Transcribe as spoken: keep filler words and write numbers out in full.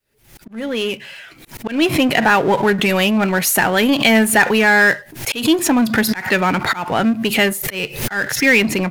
Really, when we think about what we're doing when we're selling, is that we are taking someone's perspective on a problem because they are experiencing a